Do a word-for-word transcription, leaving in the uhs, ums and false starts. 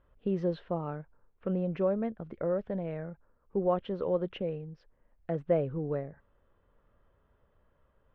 He's as far from the enjoyment of the earth and air who watches o'er the chains as they who wear.